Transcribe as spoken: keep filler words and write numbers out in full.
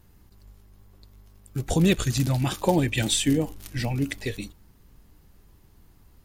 Le premier président marquant est bien sûr Jean-Luc Théry.